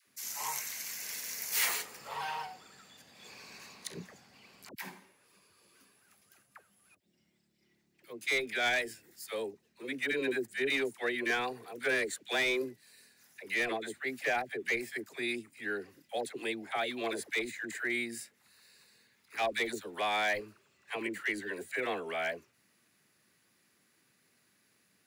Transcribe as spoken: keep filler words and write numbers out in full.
Okay, guys, so let me get into this video for you now. I'm going to explain, again, I'll just recap it. Basically, your ultimately how you want to space your trees, how big is a rye, how many trees are going to fit on a rye.